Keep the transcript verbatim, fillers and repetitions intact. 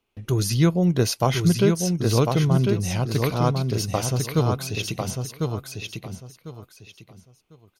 Dosierung des Waschmittels Dosierung des sollte Waschmittels man den Härtegrad des Wassers berücksichtigen.